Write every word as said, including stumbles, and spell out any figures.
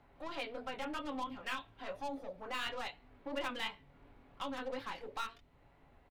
กูเห็นมึงไปด้อมๆมองๆแถวหน้าแถวห้องของหัวหน้าด้วยมึงไปทำอะไรเอางานกูไปขายถูกปะ